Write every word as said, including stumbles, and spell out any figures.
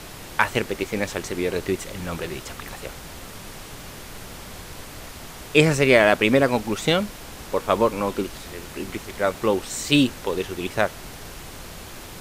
hacer peticiones al servidor de Twitch en nombre de dicha aplicación. Esa sería la primera conclusión. Por favor, no utilices el Crowdflow si podéis utilizar